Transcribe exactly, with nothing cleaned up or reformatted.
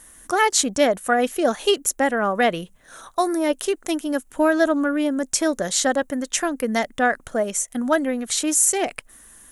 Glad she did, for I feel heaps better already. Only I keep thinking of poor little Maria Matilda shut up in the trunk in that dark place and wondering if she's sick.